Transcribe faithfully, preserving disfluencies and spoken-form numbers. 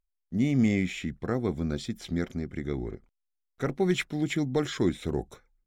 не имеющий права выносить смертные приговоры. Карпович получил большой срок